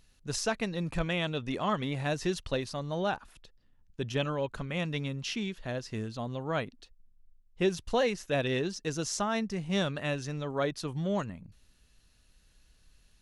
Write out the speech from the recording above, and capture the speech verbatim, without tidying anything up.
The second in command of the army has his place on the left. The general commanding in chief has his on the right. His place, that is, is assigned to him as in the rites of mourning.